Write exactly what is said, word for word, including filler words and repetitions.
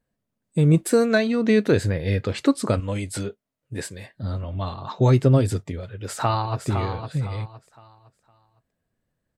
え、みっつ内容で言うとですね、えっと、ひとつがノイズですね。あの、まあ、ホワイトノイズって言われるサーっていう、えー